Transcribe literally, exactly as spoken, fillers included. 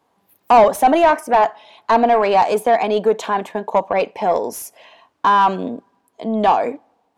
Oh, somebody asked about amenorrhea. Is there any good time to incorporate pills? Um, no.